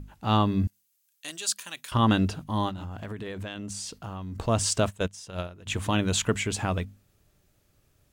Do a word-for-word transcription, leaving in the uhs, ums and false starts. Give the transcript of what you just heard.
Um, and just kind of comment on uh, everyday events, um, plus stuff that's uh, that you'll find in the scriptures, how they